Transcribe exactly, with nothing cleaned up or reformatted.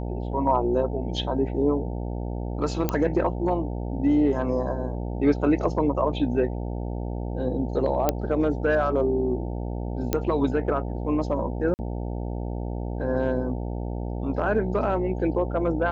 التليفون وعلى اللاب ومش عارف ايه و... بس في الحاجات دي اصلا، دي يعني آه، دي بتخليك اصلا ما تعرفش تذاكر. آه، انت لو قعدت خمس دقايق على ال... بالذات لو بتذاكر على التليفون مثلا او كده، آه، انت عارف بقى ممكن تقعد خمس دقايق